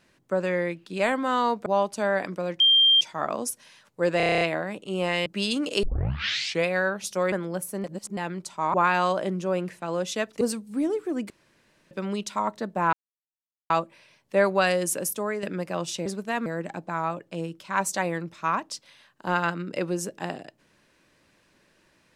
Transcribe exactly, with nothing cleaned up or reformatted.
Brother Guillermo, Walter, and Brother Charles were there, and being able to share stories and listen to them talk while enjoying fellowship, it was really, really good. And we talked about, there was a story that Miguel shares with them about a cast iron pot. Um, it was a